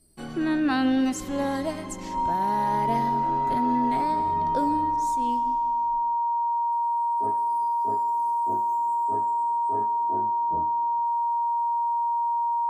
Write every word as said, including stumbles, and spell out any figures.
Mangas flores para obtener un sí.